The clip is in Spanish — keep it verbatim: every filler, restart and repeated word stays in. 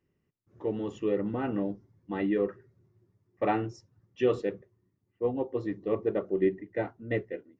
Como su hermano mayor, Franz Joseph fue un opositor de la política Metternich.